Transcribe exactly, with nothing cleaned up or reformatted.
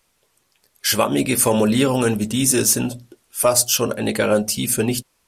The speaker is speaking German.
Schwammige Formulierungen wie diese sind fast schon eine Garantie für Nichtbeachtung.